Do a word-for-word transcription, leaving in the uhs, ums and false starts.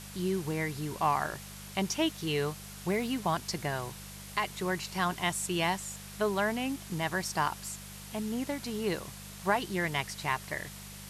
you where you are and take you where you want to go. At Georgetown S C S, the learning never stops, and neither do you. Write your next chapter.